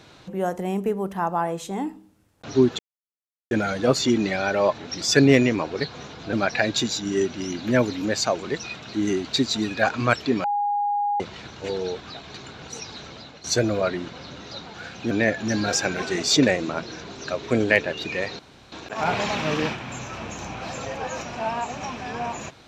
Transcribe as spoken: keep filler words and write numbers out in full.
ပြီးတော့သတင်းပေးပို့ထားပါတယ်ရှင်အခုကျွန်တော်ရောက်ရှိနေရတော့ဒီစနေနေ့မှာပေါ့လေဒီမှာထိုင်းချစ်ကြီးရဲ့ဒီမြောက်ဝတီမဲ့ဆောက်ပေါ့လေဒီချစ်ကြီးတဲ့အမတ်တစ်မှာဟိုဇန်နဝါရီနဲ့မြန်မာစံတော်ချိန်ရှိနိုင်မှာတော့ဖွင့်လိုက်တာဖြစ်တယ်